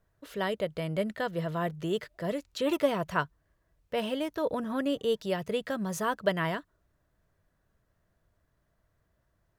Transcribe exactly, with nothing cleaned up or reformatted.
Flight attendant का व्यवहार देखकर चिढ़ गया था। पहले तो उन्होंने एक यात्री का मजाक बनाया।